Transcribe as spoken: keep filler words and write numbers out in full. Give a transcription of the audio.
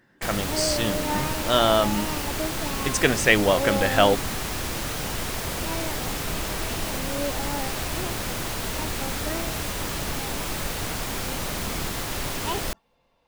coming soon. Um, it's gonna say welcome to help.